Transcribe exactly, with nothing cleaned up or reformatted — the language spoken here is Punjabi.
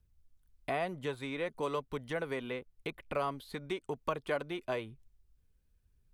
ਐਨ ਜਜ਼ੀਰੇ ਕੋਲੋਂ ਪੁੱਜਣ ਵੇਲੇ ਇਕ ਟ੍ਰਾਮ ਸਿੱਧੀ ਉਪਰ ਚੜ੍ਹਦੀ ਆਈ.